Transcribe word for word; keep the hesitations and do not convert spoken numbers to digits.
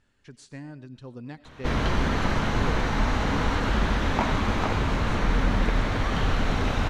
should stand until the next day.